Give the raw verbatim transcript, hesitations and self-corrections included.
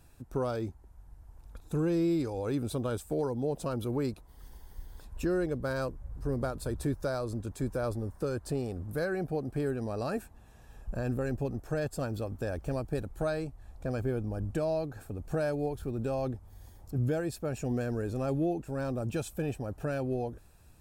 pray three or even sometimes four or more times a week during about, from about say two thousand to two thousand thirteen. Very important period in my life and very important prayer times up there. I came up here to pray, came up here with my dog for the prayer walks with the dog. Very special memories. And I walked around, I've just finished my prayer walk.